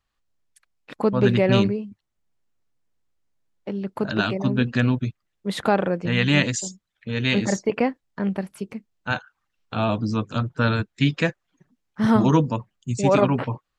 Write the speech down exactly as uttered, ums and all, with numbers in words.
القطب فاضل اتنين. الجنوبي. القطب لا، القطب الجنوبي. الجنوبي. مش قارة دي، هي ليها مش قارة. اسم. هي ليها اسم. أنتاركتيكا. أنتاركتيكا. اه, آه بالظبط، انتاركتيكا. اه. وأوروبا، نسيتي وأوروبا. أوروبا.